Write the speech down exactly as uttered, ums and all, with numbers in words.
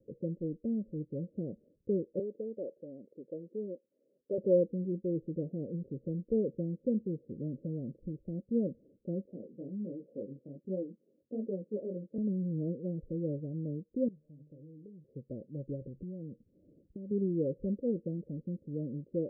宣布大幅减少对欧洲的天然气供应。德国经济部十九号因此宣布将限制使用天然气发电，改采燃煤火力发电，代表是二零三零年让所有燃煤电化成历史的目标不变。奥地利也宣布将重新启用一座